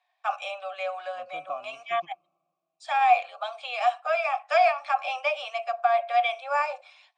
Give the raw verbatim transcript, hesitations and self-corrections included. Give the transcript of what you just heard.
ทำเองเร็วๆเลยเมนูขั้นตอนนี้ ง่ายๆใช่หรือบางทีอะก็ยังก็ยังทำเองได้อีกในกระปะประเด็นที่ว่า